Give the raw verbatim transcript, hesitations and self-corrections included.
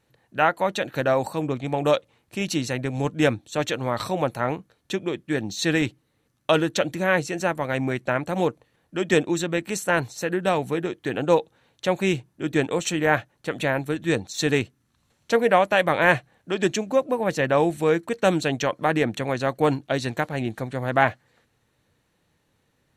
đã có trận khởi đầu không được như mong đợi khi chỉ giành được một điểm sau trận hòa không bàn thắng trước đội tuyển Syria. Ở lượt trận thứ hai diễn ra vào ngày mười tám tháng một, đội tuyển Uzbekistan sẽ đối đầu với đội tuyển Ấn Độ, trong khi đội tuyển Australia chạm trán với đội tuyển Syria. Trong khi đó tại bảng A, đội tuyển Trung Quốc bước vào giải đấu với quyết tâm giành trọn ba điểm trong ngày ra quân Asian Cup hai không hai ba.